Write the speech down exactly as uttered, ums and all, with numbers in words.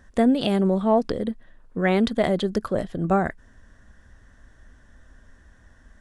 Then the animal halted, ran to the edge of the cliff, and barked.